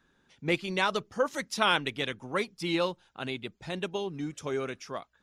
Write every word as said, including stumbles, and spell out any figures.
making now the perfect time to get a great deal on a dependable new Toyota truck.